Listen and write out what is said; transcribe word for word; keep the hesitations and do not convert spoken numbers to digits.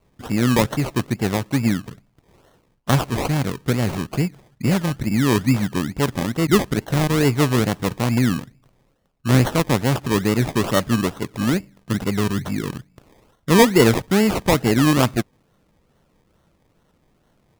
și îmi botez cu câteva cuvinte. Astă seară, pe la zece, ea va primi o vizită importantă despre care vă voi raporta mâine. Maestatea voastră de rest o să aprindă făcune? Întrebă rugierul. În loc de răspuns, poate râna